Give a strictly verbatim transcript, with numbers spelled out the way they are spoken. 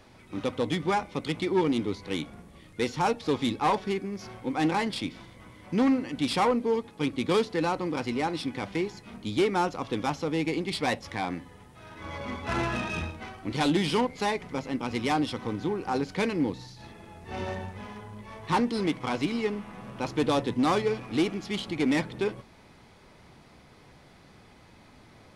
Und Doktor Dubois vertritt die Uhrenindustrie. Weshalb so viel Aufhebens um ein Rheinschiff? Nun, die Schauenburg bringt die größte Ladung brasilianischen Kaffees, die jemals auf dem Wasserwege in die Schweiz kam. Und Herr Lujon zeigt, was ein brasilianischer Konsul alles können muss. Handel mit Brasilien, das bedeutet neue, lebenswichtige Märkte